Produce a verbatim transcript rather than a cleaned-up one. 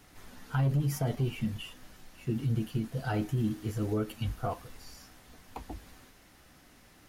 I D citations should indicate the I D is a work in progress.